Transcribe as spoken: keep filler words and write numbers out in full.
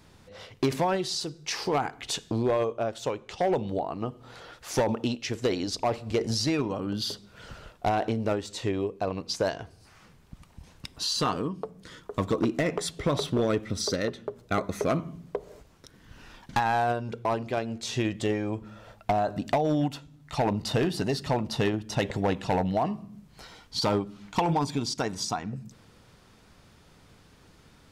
If I subtract row, uh, sorry, column one from each of these, I can get zeros uh, in those two elements there. So I've got the x plus y plus z out the front, and I'm going to do uh, the old column two, so this column two, take away column one. So column one is going to stay the same.